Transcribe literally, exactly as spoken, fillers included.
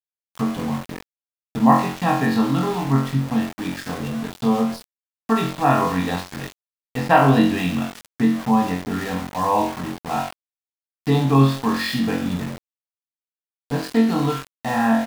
crypto-market. The market cap is a little over two point three trillion dollars, so it's pretty flat over yesterday. It's not really doing much. Bitcoin, Ethereum are all pretty flat. Same goes for Shiba Inu. Let's take a look at